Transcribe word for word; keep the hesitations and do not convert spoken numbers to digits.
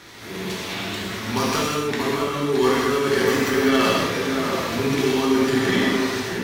మతాలు మతాలు వర్గాలు